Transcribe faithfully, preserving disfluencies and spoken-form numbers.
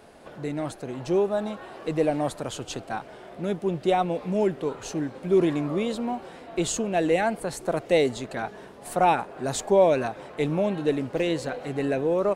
dei nostri giovani e della nostra società. Noi puntiamo molto sul plurilinguismo e su un'alleanza strategica fra la scuola e il mondo dell'impresa e del lavoro